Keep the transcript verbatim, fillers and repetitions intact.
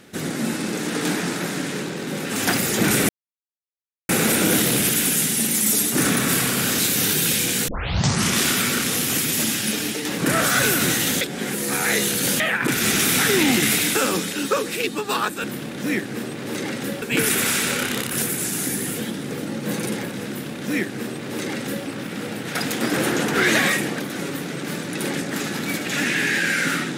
Oh, keep him off and clear. Clear.